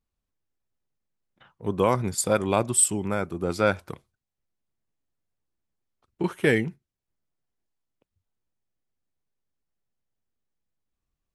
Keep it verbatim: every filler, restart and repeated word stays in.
O Dorne, sério, lá do sul, né? Do deserto. Por quê, hein?